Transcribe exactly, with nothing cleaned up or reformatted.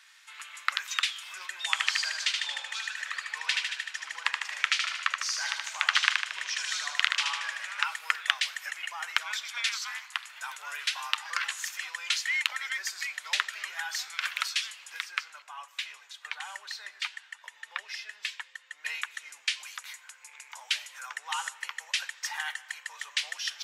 But if you really want to set some goals and you're willing to do what it takes and sacrifice, put yourself around it and not worry about what everybody else is going to say, not worry about hurting feelings. Okay, this is no B S. This is this isn't about feelings. Because I always say this, emotions make you weak. Okay, and a lot of people attack people's emotions.